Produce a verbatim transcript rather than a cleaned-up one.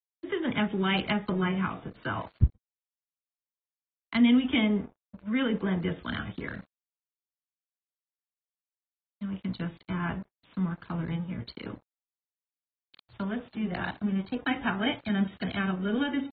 this isn't as light as the lighthouse itself. And then we can really blend this one out here. And we can just add some more color in here too. So let's do that. I'm going to take my palette and I'm just going to add a little of this